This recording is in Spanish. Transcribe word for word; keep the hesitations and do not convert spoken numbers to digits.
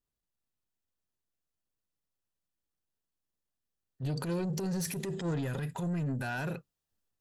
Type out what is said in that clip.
Yo creo entonces que te podría recomendar